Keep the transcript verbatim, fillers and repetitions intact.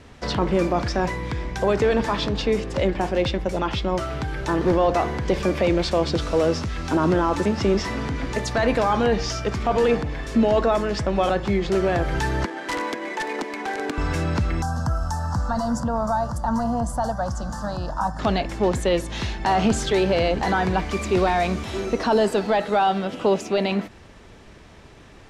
Champion boxer. We're doing a fashion shoot in preparation for the National, and we've all got different famous horses' colours, and I'm in Albertines. It's very glamorous. It's probably more glamorous than what I'd usually wear. My name's Laura Wright, and we're here celebrating three iconic horses' uh, history here, and I'm lucky to be wearing the colours of Red Rum, of course, winning.